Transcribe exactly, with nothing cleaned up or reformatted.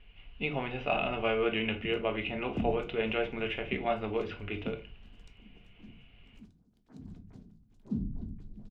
Inconveniences are unavoidable during the period, but we can look forward to enjoy smoother traffic once the work is completed.